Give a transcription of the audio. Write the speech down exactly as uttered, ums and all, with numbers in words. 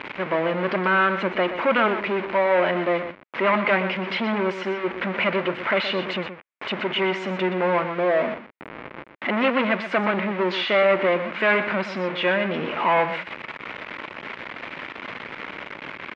in the demands that they put on people and the, the ongoing continuous competitive pressure to, to produce and do more and more. And here we have someone who will share their very personal journey of